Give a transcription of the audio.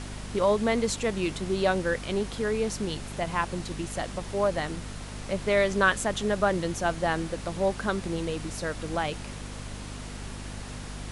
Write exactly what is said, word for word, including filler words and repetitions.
The old men distribute to the younger any curious meats that happen to be set before them, if there is not such an abundance of them that the whole company may be served alike.